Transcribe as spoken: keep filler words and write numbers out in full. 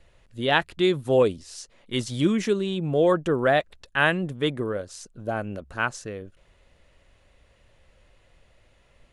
The active voice is usually more direct and vigorous than the passive.